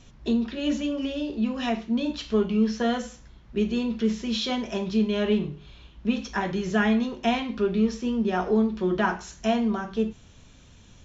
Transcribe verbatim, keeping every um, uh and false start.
Increasingly, you have niche producers within precision engineering, which are designing and producing their own products and market.